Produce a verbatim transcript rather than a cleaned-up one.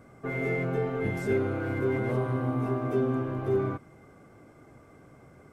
It's so long.